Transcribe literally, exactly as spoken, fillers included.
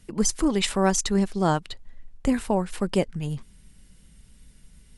It was foolish for us to have loved. Therefore forget me.